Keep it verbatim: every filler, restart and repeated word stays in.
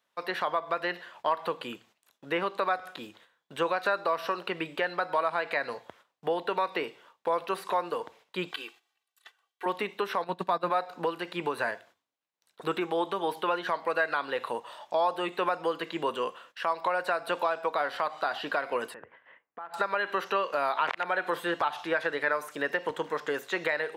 মতে স্বভাববাদের অর্থ কী? দেহত্ববাদ কী? যোগাচার দর্শনকে বিজ্ঞানবাদ বলা হয় কেন? বৌদ্ধ মতে পঞ্চস্কন্ধ কী কী? প্রতীত্ব সমুৎপাদবাদ বলতে কী বোঝায়? দুটি বৌদ্ধ বস্তুবাদী সম্প্রদায়ের নাম লেখো। অদ্বৈতবাদ বলতে কী বোঝো? শঙ্করাচার্য কয় প্রকার সত্তা স্বীকার করেছেন? পাঁচ নম্বরের প্রশ্ন আট নম্বরের প্রশ্নে যে পাঁচটি আসে দেখে নাও স্ক্রিনেতে। প্রথম প্রশ্ন এসছে জ্ঞানের